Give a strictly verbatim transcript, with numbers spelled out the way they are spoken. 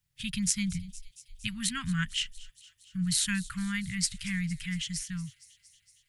She consented. It was not much, and was so kind as to carry the cash herself.